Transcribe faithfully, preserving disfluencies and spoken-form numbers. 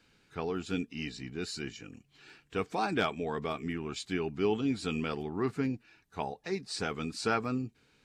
Color's an easy decision. To find out more about Mueller Steel Buildings and Metal Roofing, call eight seven seven,